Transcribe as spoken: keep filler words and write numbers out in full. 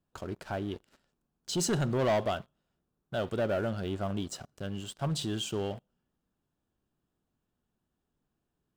考虑开业。其实很多老板，那我不代表任何一方立场，但是他们其实说，